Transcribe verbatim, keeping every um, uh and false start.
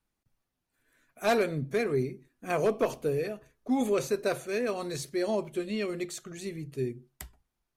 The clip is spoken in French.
Alan Perry, un reporter, couvre cette affaire en espérant obtenir une exclusivité.